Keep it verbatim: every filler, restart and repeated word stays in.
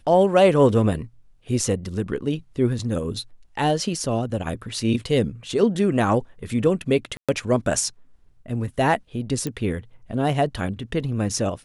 "All right, old woman," he said deliberately through his nose, as he saw that I perceived him. "She'll do now, if you don't make too much rumpus." And with that he disappeared, and I had time to pity myself.